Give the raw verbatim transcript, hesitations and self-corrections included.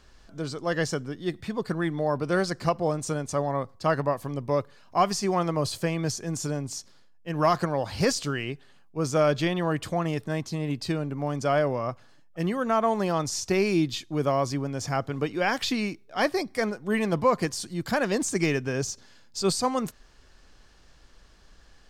There's, like I said, the, you, people can read more, but there's a couple incidents I want to talk about from the book. Obviously, one of the most famous incidents in rock and roll history was uh, January twentieth, nineteen eighty-two in Des Moines, Iowa. And you were not only on stage with Ozzy when this happened, but you actually, I think in reading the book, it's you kind of instigated this. So someone